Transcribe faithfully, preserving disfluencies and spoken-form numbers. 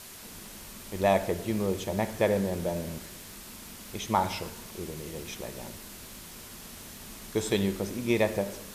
hogy lelked gyümölcse megteremjen bennünk, és mások örömére is legyen. Köszönjük az ígéretet,